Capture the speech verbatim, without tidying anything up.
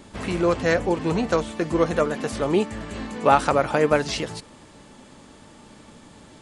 پیلوت اردنی توسط گروه دولت اسلامی و خبرهای ورزشی.